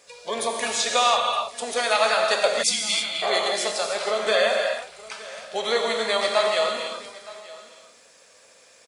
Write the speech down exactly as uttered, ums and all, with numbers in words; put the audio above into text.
문석균 씨가 총선에 나가지 않겠다, 그 지지로 얘기했었잖아요. 그런데 보도되고 있는 내용에 따르면